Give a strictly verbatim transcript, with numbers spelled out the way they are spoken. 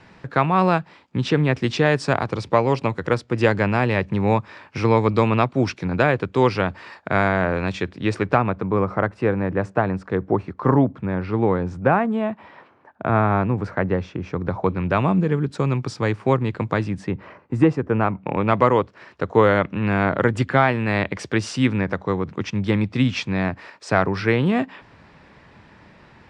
Камала ничем не отличается от расположенного как раз по диагонали от него жилого дома на Пушкина. Да, это тоже, э, значит, если там это было характерное для сталинской эпохи крупное жилое здание, э, ну, восходящее еще к доходным домам дореволюционным по своей форме и композиции, здесь это, на, наоборот, такое э, радикальное, экспрессивное, такое вот очень геометричное сооружение,